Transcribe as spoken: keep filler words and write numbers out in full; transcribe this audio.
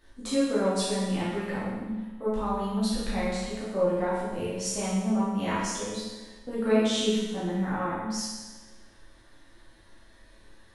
The two girls were in the Embry garden, where Pauline was preparing to take a photograph of Ava standing among the asters, with a great sheaf of them in her arms.